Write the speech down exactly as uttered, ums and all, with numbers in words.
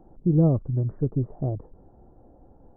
He laughed and then shook his head.